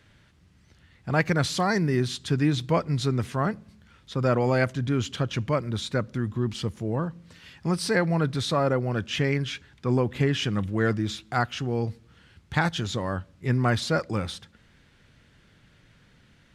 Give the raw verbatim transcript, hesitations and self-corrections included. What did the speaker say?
And I can assign these to these buttons in the front so that all I have to do is touch a button to step through groups of four. And let's say I want to decide I want to change the location of where these actual patches are in my set list.